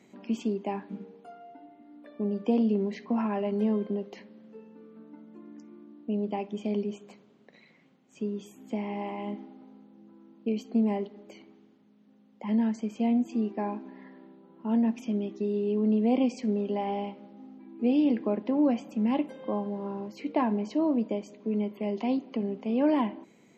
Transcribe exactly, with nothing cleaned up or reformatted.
küsida, kuni tellimus kohale on jõudnud või midagi sellist, siis just nimelt tänase seansiga annaksimegi universumile veel kord uuesti märku oma südamesoovidest, kui need veel täitunud ei ole.